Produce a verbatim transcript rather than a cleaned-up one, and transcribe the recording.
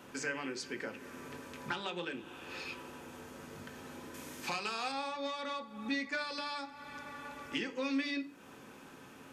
মাননীয় স্পিকার, আল্লাহ বলেন ফালা ওয়া রাব্বিকা লা ইউমিন